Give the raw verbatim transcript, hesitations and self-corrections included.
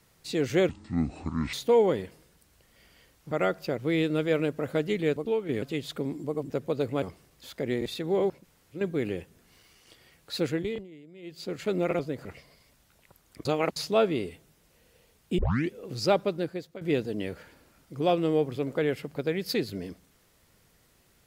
жертвы Христовой характер. Вы, наверное, проходили в Слове отеческом богоподобном, скорее всего, не были. К сожалению, имеют совершенно разных в православии и в западных исповеданиях. Главным образом, конечно, в католицизме.